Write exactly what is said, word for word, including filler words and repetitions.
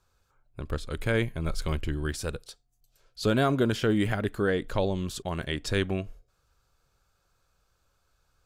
Then press OK, and that's going to reset it. So now I'm going to show you how to create columns on a table.